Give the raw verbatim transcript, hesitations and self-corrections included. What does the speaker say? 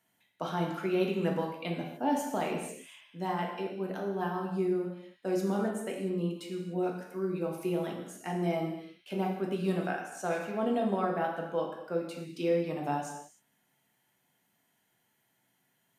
behind creating the book in the first place, that it would allow you those moments that you need to work through your feelings and then connect with the universe. So if you want to know more about the book, go to Dear Universe.